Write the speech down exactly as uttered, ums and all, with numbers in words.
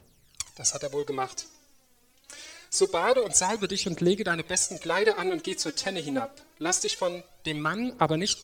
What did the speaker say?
Das hat er wohl gemacht. So bade und salbe dich und lege deine besten Kleider an und geh zur Tenne hinab. Lass dich von dem Mann aber nicht